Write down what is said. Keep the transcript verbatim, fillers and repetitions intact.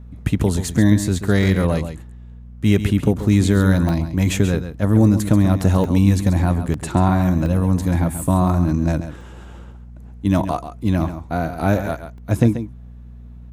people's experience is great, or like be a people pleaser and like make sure that everyone that's coming out to help me is going to have a good time, and that everyone's going to have fun, and that, you know, uh, you know, I, I, I think